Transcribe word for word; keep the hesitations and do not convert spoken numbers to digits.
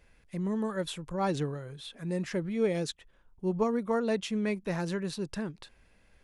A murmur of surprise arose, and then Trebuchet asked, "Will Beauregard let you make the hazardous attempt?"